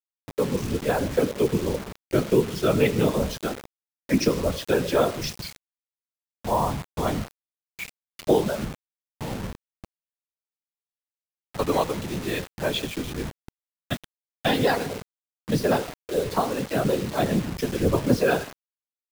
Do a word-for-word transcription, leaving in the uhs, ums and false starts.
Yani kırk dokuz kırk dokuzda memnun olacak. Üç olaçları çarpmıştır. One, one. Olmadı. Adım adım gidince her şey çözülüyor. Yani, yani mesela e, tahmin ettiğinde aynen çözülüyor. Bak mesela